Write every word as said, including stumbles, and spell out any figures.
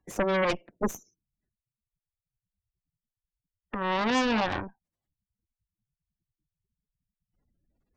something like this. Ah.